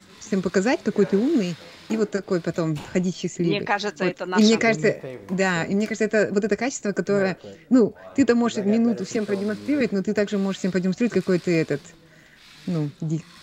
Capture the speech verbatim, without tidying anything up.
Всем показать, какой ты умный, и вот такой потом ходить счастливый. Мне кажется, вот. это наше... И мне кажется, да, и мне кажется, это вот это качество, которое, ну, ты-то можешь минуту всем продемонстрировать, но ты также можешь всем продемонстрировать, какой ты этот, ну, ди-